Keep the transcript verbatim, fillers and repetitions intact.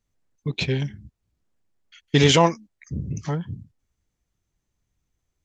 Ok. Et les gens, ouais.